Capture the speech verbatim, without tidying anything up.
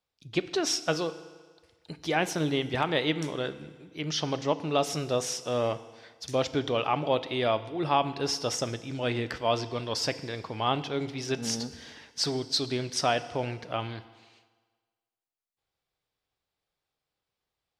Gibt es, also die einzelnen Leben, wir haben ja eben oder eben schon mal droppen lassen, dass äh, zum Beispiel Dol Amroth eher wohlhabend ist, dass da mit Imra hier quasi Gondors Second in Command irgendwie sitzt mhm. zu, zu dem Zeitpunkt. Ähm,